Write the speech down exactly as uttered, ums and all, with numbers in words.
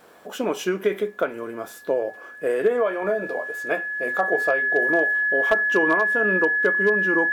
国書の集計結果によりますと、えー、れいわよねんどはですね、過去最高のはっちょうななせんろっぴゃくよんじゅうろく